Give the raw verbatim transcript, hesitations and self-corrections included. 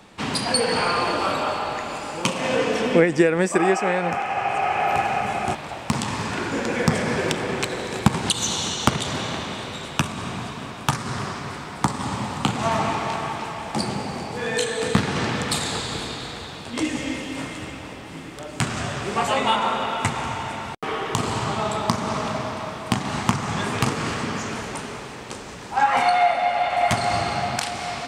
Wih, Jeremy serius men.